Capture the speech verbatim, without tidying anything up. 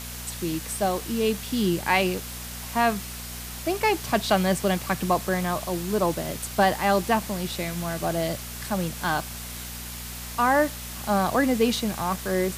this week. So E A P, I have, I think I've touched on this when I've talked about burnout a little bit, but I'll definitely share more about it coming up. Our uh, organization offers